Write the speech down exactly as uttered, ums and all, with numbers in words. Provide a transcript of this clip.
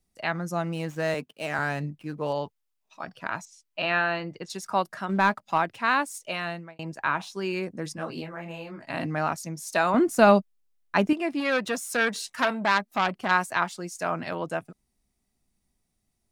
Amazon Music and Google Podcasts. And it's just called Comeback Podcast. And my name's Ashley. There's no E in my name. And my last name's Stone. So I think if you just search Comeback Podcast, Ashley Stone, it will definitely